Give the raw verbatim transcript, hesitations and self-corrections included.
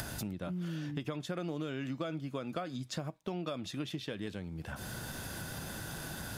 있습니다. 음. 경찰은 오늘 유관기관과 이 차 합동감식을 실시할 예정입니다.